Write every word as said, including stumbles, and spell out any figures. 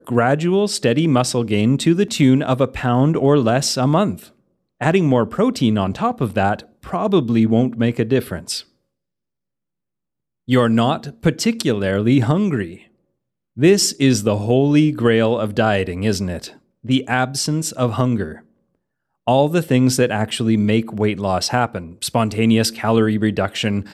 gradual, steady muscle gain to the tune of a pound or less a month. Adding more protein on top of that probably won't make a difference. You're not particularly hungry. This is the holy grail of dieting, isn't it? The absence of hunger. All the things that actually make weight loss happen, spontaneous calorie reduction,